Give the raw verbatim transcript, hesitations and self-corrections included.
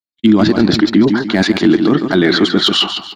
Y lo hace tan descriptivo que hace que el lector, al leer sus versos,